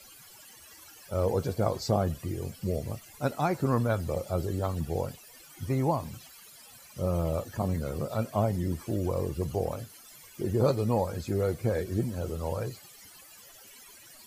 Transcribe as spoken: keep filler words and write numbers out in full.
uh, or just outside Deal, warmer. And I can remember as a young boy V ones uh, coming over, and I knew full well as a boy that if you heard the noise, you're okay. If you didn't hear the noise,